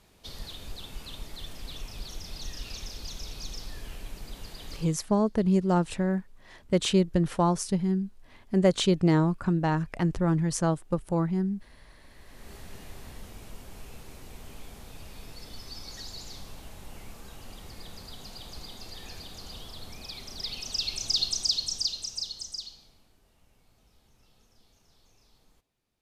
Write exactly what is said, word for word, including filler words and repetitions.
His fault that he loved her, that she had been false to him, and that she had now come back and thrown herself before him.